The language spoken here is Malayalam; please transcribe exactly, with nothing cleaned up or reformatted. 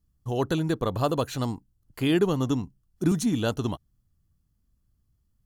ഹോട്ടലിന്റെ പ്രഭാതഭക്ഷണം കേടുവന്നതും രുചിയില്ലാത്തതുമാ.